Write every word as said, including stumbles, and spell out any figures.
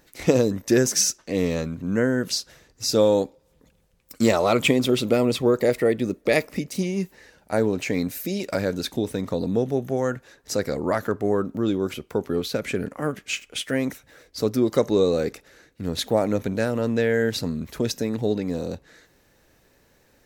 discs and nerves. So yeah, a lot of chains versus abdominis work. After I do the back P T, I will train feet. I have this cool thing called a mobile board. It's like a rocker board. Really works with proprioception and arch strength. So I'll do a couple of like, you know, squatting up and down on there, some twisting, holding a